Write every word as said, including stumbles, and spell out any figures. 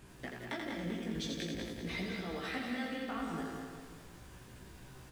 أنا لديك مشاكل نحلها وحدنا بالتعاون.